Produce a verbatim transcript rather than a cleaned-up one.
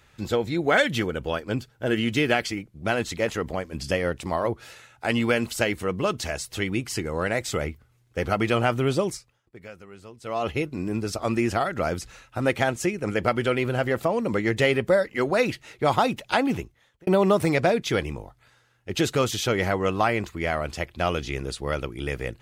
And so if you were due an appointment, and if you did actually manage to get your appointment today or tomorrow, and you went, say, for a blood test three weeks ago or an X-ray, they probably don't have the results because the results are all hidden in this, on these hard drives and they can't see them. They probably don't even have your phone number, your date of birth, your weight, your height, anything. They know nothing about you anymore. It just goes to show you how reliant we are on technology in this world that we live in.